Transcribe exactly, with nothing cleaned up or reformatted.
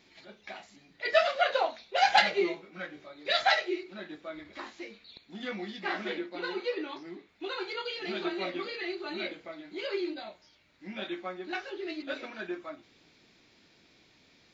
Kasi. Et donc toi, non ça dit. On a défendu. Non ça dit. On a défendu. Kasi. Ni mo yi da on a défendu. Mo yi non. Mo ga yi no yi na yi. Mo yi na yi so ni. Yi yi ndo. On a défendu. La so ki me yi. Est-ce qu'on a défendu?